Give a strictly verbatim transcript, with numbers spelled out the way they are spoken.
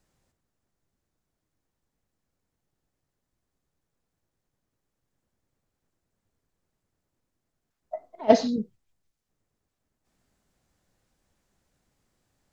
Acho